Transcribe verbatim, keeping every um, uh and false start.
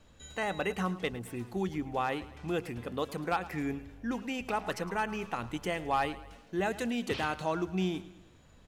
แต่ไม่ได้ทำเป็นหนังสือกู้ยืมไว้เมื่อถึงกำหนดชำระคืนลูกหนี้กลับมาชำระหนี้ตามที่แจ้งไว้แล้วเจ้าหนี้จะด่าทอลูกหนี้